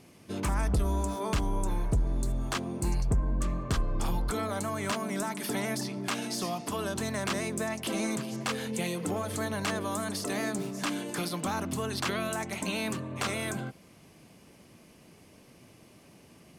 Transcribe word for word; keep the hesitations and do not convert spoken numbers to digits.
I do. Mm. Oh girl, I know you only like it fancy, so I pull up in that Maybach candy. Yeah, your boyfriend will never understand me, cause I'm about to pull this girl like a hammy, hammy.